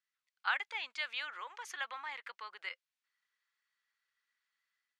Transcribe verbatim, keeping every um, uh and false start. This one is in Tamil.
அடுத்த இன்டர்வியூ ரொம்ப சுலபமா இருக்க போகுது.